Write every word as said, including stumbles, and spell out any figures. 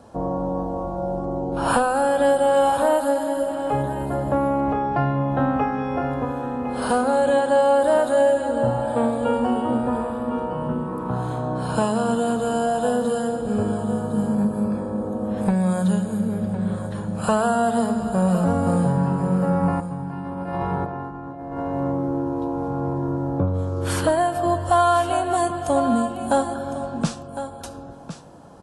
Fais-vous parler maintenant.